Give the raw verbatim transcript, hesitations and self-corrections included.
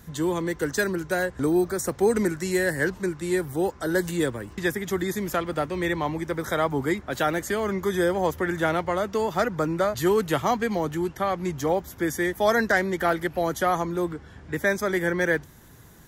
जो हमें कल्चर मिलता है, लोगों का सपोर्ट मिलती है, हेल्प मिलती है, वो अलग ही है भाई। जैसे कि छोटी सी मिसाल बताता हूँ, मेरे मामू की तबीयत खराब हो गई अचानक से और उनको जो है वो हॉस्पिटल जाना पड़ा। तो हर बंदा जो जहाँ पे मौजूद था अपनी जॉब्स पे से फौरन टाइम निकाल के पहुंचा। हम लोग डिफेंस वाले घर में रहते